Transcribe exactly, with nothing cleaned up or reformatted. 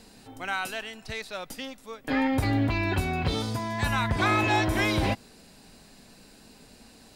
when I let him taste a pig foot, and I call it green.